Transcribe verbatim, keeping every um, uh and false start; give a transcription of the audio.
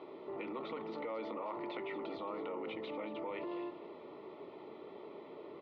It looks like this guy's an architectural designer, which explains why